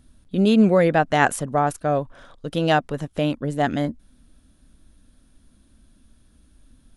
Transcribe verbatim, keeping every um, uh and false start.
"You needn't worry about that," said Roscoe, looking up with a faint resentment.